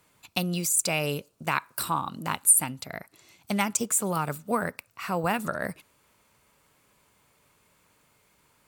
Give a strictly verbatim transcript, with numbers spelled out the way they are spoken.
and you stay that calm, that center. And that takes a lot of work. However,